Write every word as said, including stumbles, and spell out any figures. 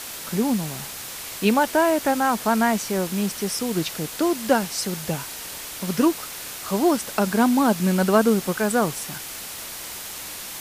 Клюнула. И мотает она Афанасия вместе с удочкой туда-сюда. Вдруг хвост огромадный над водой показался.